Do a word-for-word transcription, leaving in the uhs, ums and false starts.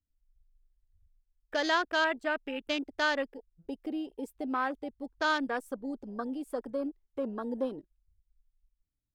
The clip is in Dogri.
कलाकार जां पेटेंट धारक बिक्करी, इस्तेमाल ते भुगतान दा सबूत मंगी सकदे न ते मंगदे न।